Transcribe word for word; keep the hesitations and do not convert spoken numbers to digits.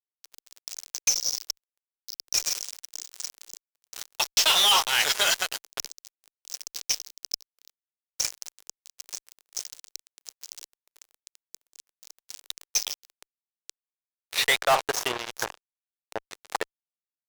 Come on! Shake off the seeds.